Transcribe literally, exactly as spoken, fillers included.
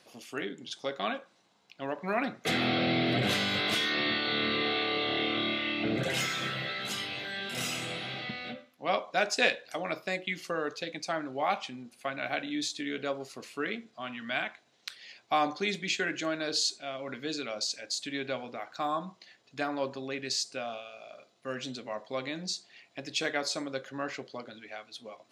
for free. We can just click on it, and we're up and running. Well, that's it. I want to thank you for taking time to watch and find out how to use Studio Devil for free on your Mac. Um, please be sure to join us uh, or to visit us at studio devil dot com to download the latest uh, versions of our plugins and to check out some of the commercial plugins we have as well.